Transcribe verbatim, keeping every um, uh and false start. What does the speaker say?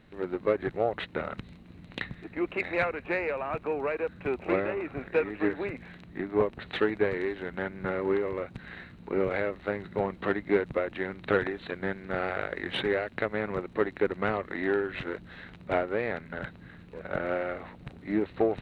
Where the budget wants done. If you'll keep me out of jail, I'll go right up to three well, days instead of three just, weeks. You go up to three days, and then uh, we'll uh, we'll have things going pretty good by June thirtieth. And then uh, you see, I come in with a pretty good amount of yours uh, by then. Uh, uh, you four